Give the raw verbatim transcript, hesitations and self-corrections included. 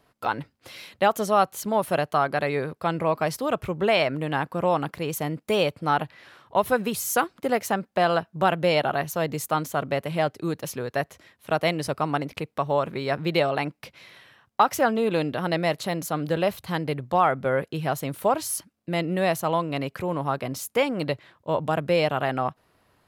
veckan. Det är alltså så att småföretagare ju kan råka i stora problem nu när coronakrisen tätnar. Och för vissa, till exempel barberare, så är distansarbete helt uteslutet. För att ännu så kan man inte klippa hår via videolänk. Axel Nylund, han är mer känd som The Left-Handed Barber i Helsingfors. Men nu är salongen i Kronohagen stängd och barberaren och